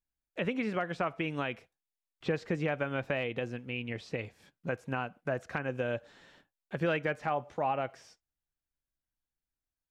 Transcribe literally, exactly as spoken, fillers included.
I think it's just Microsoft being like, just because you have M F A doesn't mean you're safe. That's not, that's kind of the, I feel like that's how products